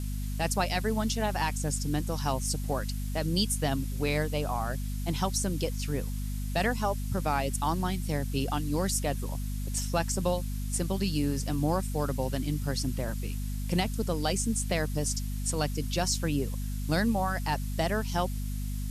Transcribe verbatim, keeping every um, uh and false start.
That's why everyone should have access to mental health support that meets them where they are and helps them get through. BetterHelp provides online therapy on your schedule. It's flexible, simple to use, and more affordable than in-person therapy. Connect with a licensed therapist selected just for you. Learn more at BetterHelp